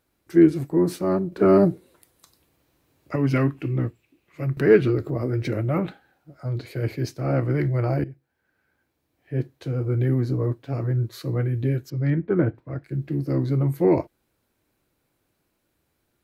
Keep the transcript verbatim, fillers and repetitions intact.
trees, of course, and uh, I was out on the front page of the Carmarthen Journal, and everything when I hit uh, the news about having so many dates on the internet back in two thousand four.